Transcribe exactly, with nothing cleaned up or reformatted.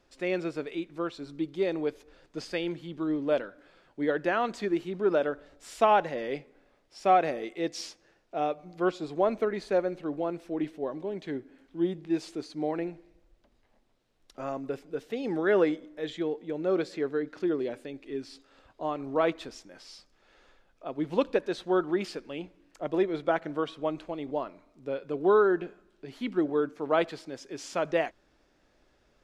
stanzas of eight verses begin with the same Hebrew letter. We are down to the Hebrew letter Sadhe. Sadhe. It's uh, verses one thirty-seven through one forty-four. I'm going to read this this morning. Um, the, the theme really, as you'll you'll notice here very clearly, I think, is on righteousness. Uh, we've looked at this word recently. I believe it was back in verse one twenty-one. The, the word, the Hebrew word for righteousness is sadek.